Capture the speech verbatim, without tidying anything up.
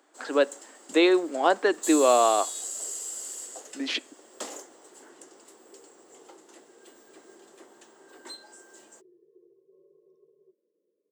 but they wanted to uh